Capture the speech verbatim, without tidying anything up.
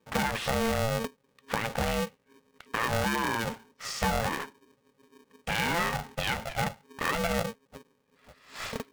Personally, frankly, I love soda. Yeah, yep, yep, I know.